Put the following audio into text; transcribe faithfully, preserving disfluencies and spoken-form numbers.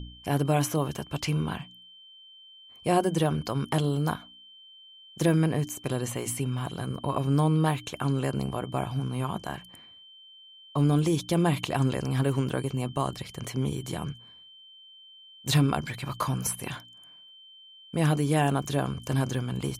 Jag hade bara sovit ett par timmar. Jag hade drömt om Elna. Drömmen utspelade sig i simhallen och av någon märklig anledning var det bara hon och jag där. Om någon lika märklig anledning hade hon dragit ner baddräkten till midjan. Drömmar brukar vara konstiga. Men jag hade gärna drömt den här drömmen lite